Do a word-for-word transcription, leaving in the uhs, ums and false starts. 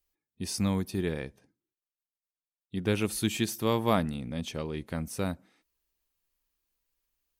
и снова теряет. И даже в существовании начала и конца